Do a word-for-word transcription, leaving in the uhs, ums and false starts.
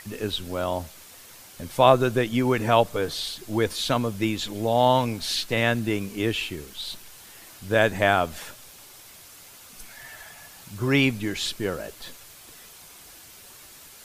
as well. And Father, that you would help us with some of these long-standing issues that have grieved your Spirit.